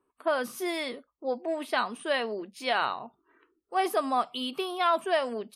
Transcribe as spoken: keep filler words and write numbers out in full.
可是我不想睡午觉。为什么一定要睡午觉？